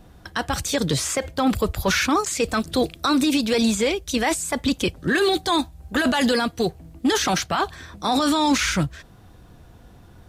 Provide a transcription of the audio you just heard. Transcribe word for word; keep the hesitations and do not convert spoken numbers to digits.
À partir de septembre prochain, c'est un taux individualisé qui va s'appliquer. Le montant global de l'impôt ne change pas. En revanche,